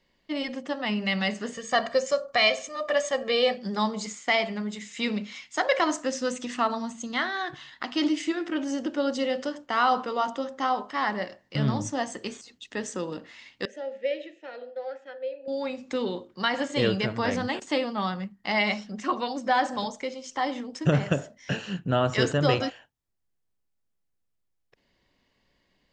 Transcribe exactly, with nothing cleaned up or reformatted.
Querido também, né? Mas você sabe que eu sou péssima pra saber nome de série, nome de filme. Sabe aquelas pessoas que falam assim: "Ah, aquele filme produzido pelo diretor tal, pelo ator tal". Cara, eu não Hum, sou essa- esse tipo de pessoa. Eu só vejo e falo: "Nossa, amei muito". Mas eu assim, depois eu também. nem sei o nome. É, então vamos dar as mãos que a gente tá junto nessa. Nossa, Eu eu sou também. do